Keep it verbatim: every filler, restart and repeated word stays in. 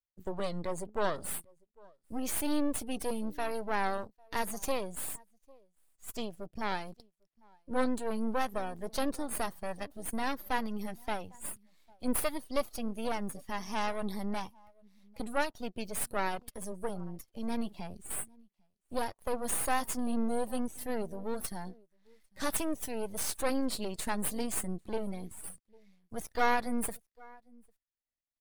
the wind as it was. We seem to be doing very well as it is, Steve replied, wondering whether the gentle zephyr that was now fanning her face, instead of lifting the ends of her hair on her neck, could rightly be described as a wind in any case. Yet they were certainly moving through the water, cutting through the strangely translucent blueness, with gardens of